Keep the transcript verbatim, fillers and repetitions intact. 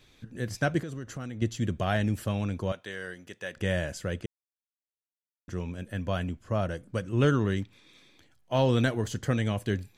It's not because we're trying to get you to buy a new phone and go out there and get that gas, right? Get and, and buy a new product. But literally, all of the networks are turning off their